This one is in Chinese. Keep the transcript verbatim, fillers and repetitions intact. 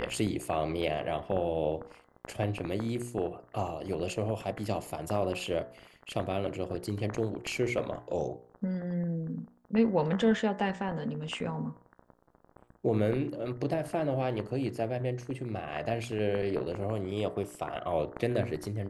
也是一方面，然后穿什么衣服啊，有的时候还比较烦躁的是，上班了之后今天中午吃什么？哦，嗯，没，我们这儿是要带饭的，你们需要吗？我们嗯不带饭的话，你可以在外面出去买，但是有的时候你也会烦哦，真的是今天